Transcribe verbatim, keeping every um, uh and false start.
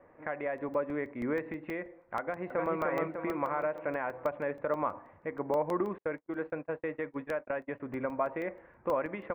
ખાડી આજુબાજુ એક યુએસી છે. આગાહી સમયમાં એમપી, મહારાષ્ટ્ર અને આસપાસના વિસ્તારોમાં એક બહોળું સર્ક્યુલેશન થશે જે ગુજરાત રાજ્ય સુધી લંબાશે. તો અરબી